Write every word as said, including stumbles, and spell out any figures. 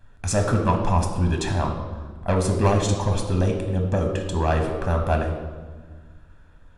As I could not pass through the town, I was obliged to cross the lake in a boat to arrive at Plainpalais.